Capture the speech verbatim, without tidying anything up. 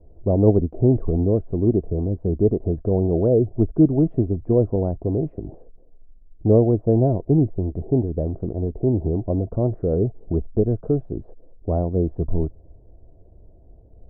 while nobody came to him nor saluted him as they did at his going away with good wishes of joyful acclamations. Nor was there now anything to hinder them from entertaining him, on the contrary, with bitter curses, while they supposed